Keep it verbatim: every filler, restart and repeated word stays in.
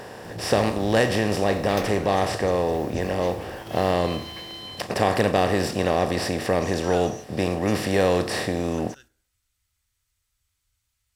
some legends like Dante Bosco, you know, um, talking about his, you know, obviously from his role being Rufio to